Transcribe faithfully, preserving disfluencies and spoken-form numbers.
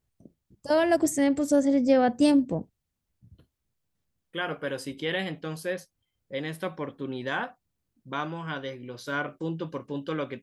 Todo lo que usted me puso a hacer lleva tiempo. Claro, pero si quieres, entonces, en esta oportunidad, vamos a desglosar punto por punto lo que